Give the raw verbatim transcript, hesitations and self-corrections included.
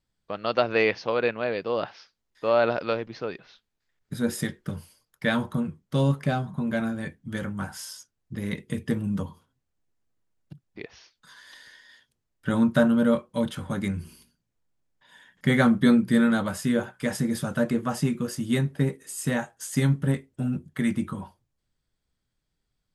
con notas de sobre nueve todas, todos los episodios. Eso es cierto. Quedamos con, todos quedamos con ganas de ver más de este mundo. Diez. Pregunta número ocho, Joaquín. ¿Qué campeón tiene una pasiva que hace que su ataque básico siguiente sea siempre un crítico?